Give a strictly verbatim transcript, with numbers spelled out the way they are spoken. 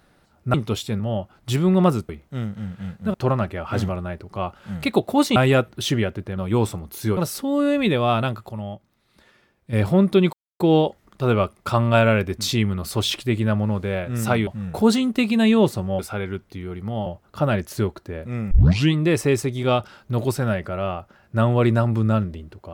何としても自分がまず、うんうんうんうん、だから取らなきゃ始まらないとか、うん、結構個人内野守備やってての要素も強い。だからそういう意味ではなんかこの、えー、本当にこう例えば考えられてチームの組織的なもので左右、うんうん、個人的な要素もされるっていうよりもかなり強くて、うん、個人で成績が残せないから何割何分何厘とか